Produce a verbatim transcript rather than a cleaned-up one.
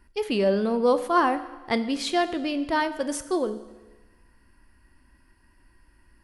If you'll no go far and be sure to be in time for the school.